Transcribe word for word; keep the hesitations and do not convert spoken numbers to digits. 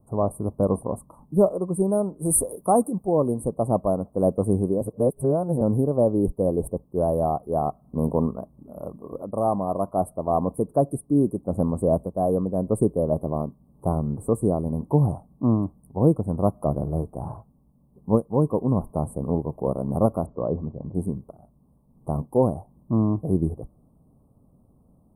Se vaan sitä perusroskaa. Joo, kun siinä on, siis kaikin puolin se tasapainottelee tosi hyvin. Se se on hirveän viihteellistettyä ja, ja niin kuin, äh, draamaa rakastavaa, mutta sitten kaikki spiikit on semmoisia, että tämä ei ole mitään tosi T V:tä, vaan tämä on sosiaalinen koe. Mm. Voiko sen rakkauden löytää? Voiko unohtaa sen ulkokuoren ja rakastua ihmisen sisimpään? Tämä on koe, mm. ei viihde.